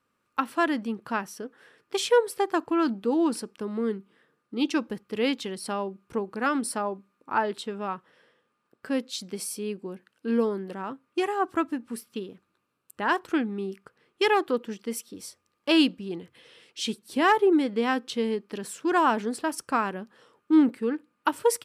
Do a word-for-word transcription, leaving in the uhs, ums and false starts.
afară din casă, deși am stat acolo două săptămâni, nicio petrecere sau program sau altceva, căci, desigur, Londra era aproape pustie. Teatrul mic era totuși deschis. Ei bine, și chiar imediat ce trăsura a ajuns la scară, unchiul a fost